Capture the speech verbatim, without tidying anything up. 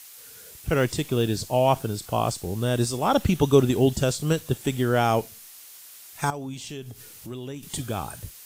try to articulate as often as possible, and that is a lot of people go to the Old Testament to figure out how we should relate to God.